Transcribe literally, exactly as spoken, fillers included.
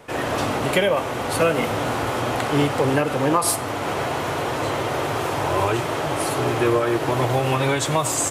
いければさらにいい一本になると思います。はい、それでは横の方もお願いします。